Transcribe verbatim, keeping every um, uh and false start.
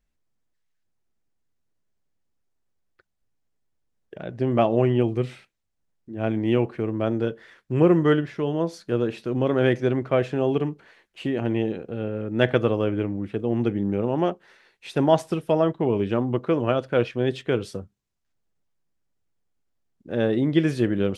Ya değil mi, ben on yıldır yani niye okuyorum ben de, umarım böyle bir şey olmaz ya da işte umarım emeklerimin karşılığını alırım ki hani e, ne kadar alabilirim bu ülkede onu da bilmiyorum ama işte master falan kovalayacağım, bakalım hayat karşıma ne çıkarırsa. E, İngilizce biliyorum